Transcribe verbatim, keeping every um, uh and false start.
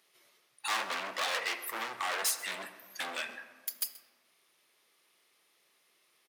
Album by a foreign artist in Finland.